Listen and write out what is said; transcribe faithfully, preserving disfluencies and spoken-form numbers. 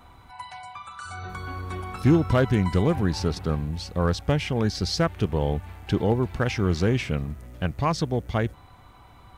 Fuel piping delivery systems are especially susceptible to overpressurization and possible pipe